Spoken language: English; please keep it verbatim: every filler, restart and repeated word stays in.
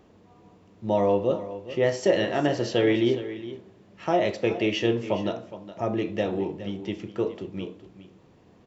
Moreover, she has set an unnecessarily high expectation from the public that would be difficult to meet.